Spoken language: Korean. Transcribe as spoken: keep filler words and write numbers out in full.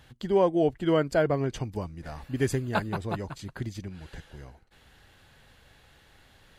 있기도 하고 없기도 한 짤방을 첨부합니다. 미대생이 아니어서 역시 그리지는 못했고요.